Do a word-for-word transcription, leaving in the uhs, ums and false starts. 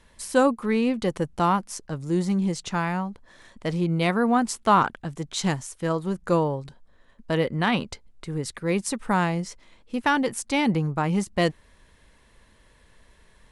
so grieved at the thoughts of losing his child that he never once thought of the chest filled with gold. But at night, to his great surprise, he found it standing by his bed.